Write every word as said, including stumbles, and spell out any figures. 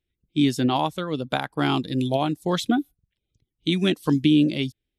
He is an author with a background in law enforcement. He went from being a